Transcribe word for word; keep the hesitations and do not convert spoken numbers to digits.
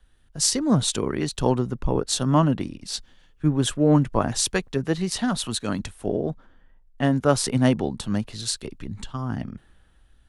A similar story is told of the poet Simonides, who was warned by a spectre that his house was going to fall, and thus enabled to make his escape in time.